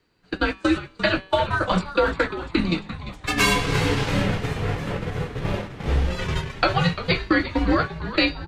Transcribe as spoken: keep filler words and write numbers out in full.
Can I please get a bomber on Star Trek Continues? I wanted to take break from work.